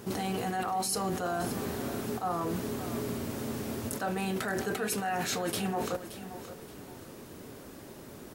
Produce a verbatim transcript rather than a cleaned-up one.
thing, and then also the um, the main part, the person that actually came up with